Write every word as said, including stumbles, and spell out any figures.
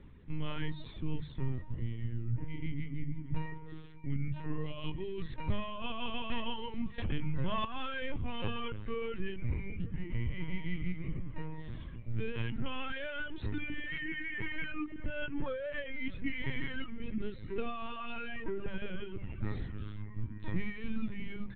myself so weary when troubles come and my heart burdened be. Then I am still and wait here in the silence till you